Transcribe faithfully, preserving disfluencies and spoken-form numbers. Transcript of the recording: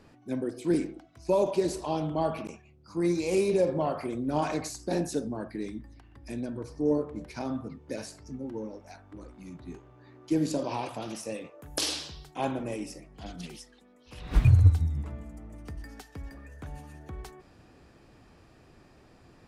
Number three, focus on marketing, creative marketing, not expensive marketing. And number four, become the best in the world at what you do. Give yourself a high five and say, I'm amazing, I'm amazing.